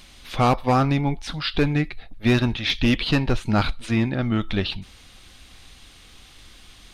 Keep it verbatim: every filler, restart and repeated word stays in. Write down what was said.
Farbwahrnehmung zuständig, während die Stäbchen das Nachtsehen ermöglichen.